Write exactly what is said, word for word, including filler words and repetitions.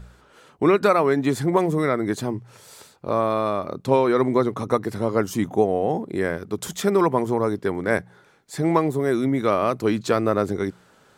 오늘따라 왠지 생방송이라는 게 참 어, 더 여러분과 좀 가깝게 다가갈 수 있고, 예, 또 투 채널로 방송을 하기 때문에 생방송의 의미가 더 있지 않나라는 생각이